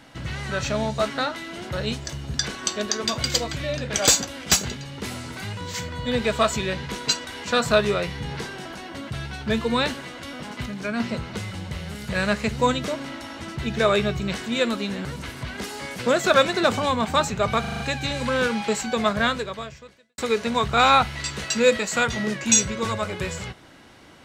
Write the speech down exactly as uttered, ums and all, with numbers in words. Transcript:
Lo llevamos para acá, ahí. Entre lo más justo posible y le pegamos. Miren qué fácil es. Ya salió ahí. ¿Ven cómo es? El engranaje. El engranaje es cónico y claro, ahí no tiene estría, no tiene... Con esa herramienta es la forma más fácil. Capaz que tienen que poner un pesito más grande. Capaz yo este peso que tengo acá debe pesar como un kilo y pico, capaz que pesa.